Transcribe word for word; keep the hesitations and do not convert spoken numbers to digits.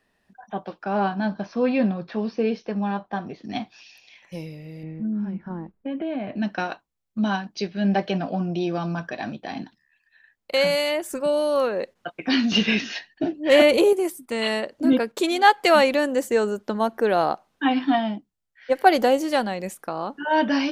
さとか、なんかそういうのを調整してもらったんですね。へえ、はいうん。はい。それで、なんか、まあ自分だけのオンリーワン枕みたいな感じえー、すごい。だって感じです。えー、いいですね。なんね、か気になってはいるんですよ、ずっと枕。はいはい。やっぱり大事じゃないですか？ああ、大